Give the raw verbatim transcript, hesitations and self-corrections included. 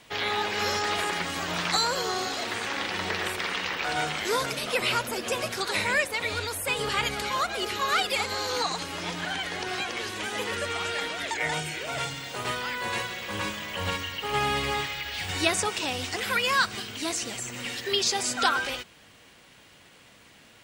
Look, your hat's identical to hers. Everyone will say you had it copied. Hide it. Yes, okay. And hurry up. Yes, yes. Misha, stop it.